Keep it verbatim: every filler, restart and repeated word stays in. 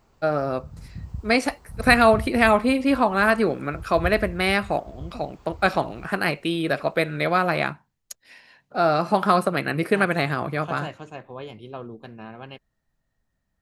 เออไม่ใช่แถวที่แถวที่ที่ครองราชอยู่มันเขาไม่ได้เป็นแม่ของของตรงเออของท่านไอตี้แต่เขาเป็นเรียกว่าอะไรอ่ะเอ่อฮองเฮาสมัยนั้นที่ขึ้นมาเป็นไทเฮาใช่ใช่เข้าใจปะเข้าใจเพราะว่าอย่างที่เรารู้กันนะว่าใน